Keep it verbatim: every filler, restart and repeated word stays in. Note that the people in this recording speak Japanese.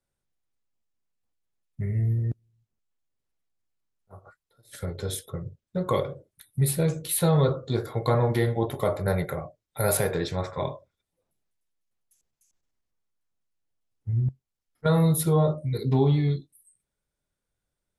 うーん。あ、確かに確かに。なんか、美咲さんは他の言語とかって何か話されたりしますか？うん。フランスはねどういう